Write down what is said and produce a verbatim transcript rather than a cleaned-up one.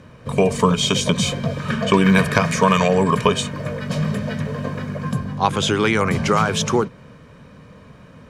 Call for assistance, so we didn't have cops running all over the place. Officer Leone drives toward